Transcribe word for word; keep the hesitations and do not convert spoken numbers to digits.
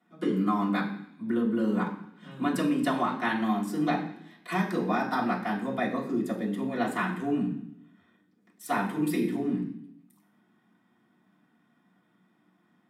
ตื่นนอนแบบเบลอๆอ่ะมันจะมีจังหวะการนอนซึ่งแบบถ้าเกิดว่าตามหลักการทั่วไปก็คือจะเป็นช่วงเวลาสามทุ่มสามทุ่มสี่ทุ่ม